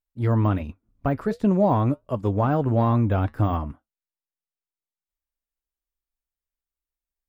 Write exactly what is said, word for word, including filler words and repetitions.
Your Money by Kristen Wong of the wild wong dot com.